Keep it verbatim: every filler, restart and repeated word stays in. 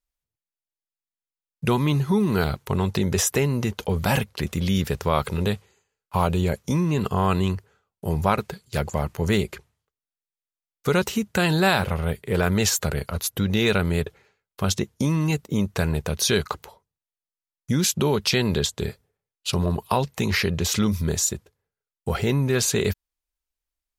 Då min hunger på någonting beständigt och verkligt i livet vaknade hade jag ingen aning om vart jag var på väg. För att hitta en lärare eller mästare att studera med fanns det inget internet att söka på. Just då kändes det som om allting skedde slumpmässigt och händelse